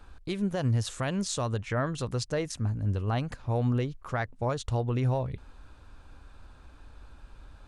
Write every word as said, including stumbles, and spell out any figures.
Even then, his friends saw the germs of the statesman in the lank, homely, crack-voiced Toberly Hoy.